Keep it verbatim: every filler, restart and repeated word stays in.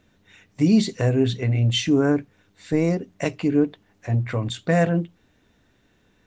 These errors and ensure fair, accurate, and transparent